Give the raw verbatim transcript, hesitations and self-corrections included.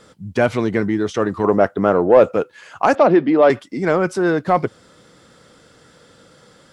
definitely going to be their starting quarterback no matter what. But I thought he'd be like, you know, it's a competition.